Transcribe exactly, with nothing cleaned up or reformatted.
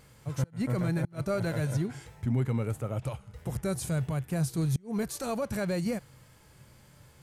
Donc, tu es bien comme un animateur de radio. Puis moi, comme un restaurateur. Pourtant, tu fais un podcast audio, mais tu t'en vas travailler.